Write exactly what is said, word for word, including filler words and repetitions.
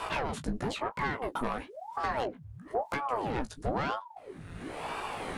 How often does your partner cry? Fine. But do you have to do it?